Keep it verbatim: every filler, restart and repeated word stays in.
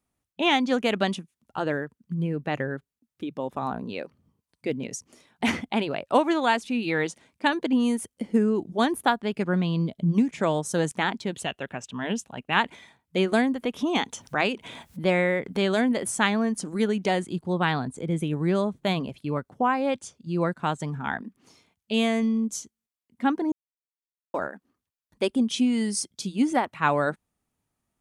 And you'll get a bunch of other new, better people following you. Good news. Anyway, over the last few years, companies who once thought they could remain neutral so as not to upset their customers like that, they learned that they can't, right? They're, they learned that silence really does equal violence. It is a real thing. If you are quiet, you are causing harm. And companies, they can choose to use that power